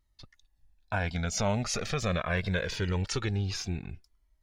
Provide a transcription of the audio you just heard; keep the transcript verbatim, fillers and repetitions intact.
eigene Songs für seine eigene Erfüllung zu genießen.